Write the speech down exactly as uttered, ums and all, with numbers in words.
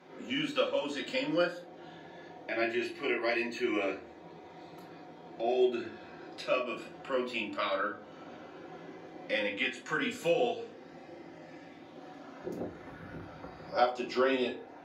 use the hose it came with, and I just put it right into a old tub of protein powder, and it gets pretty full. I have to drain it